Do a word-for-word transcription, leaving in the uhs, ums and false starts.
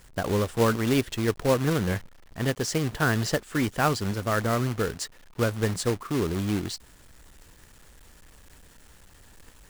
that will afford relief to your poor milliner, and at the same time set free thousands of our darling birds who have been so cruelly used.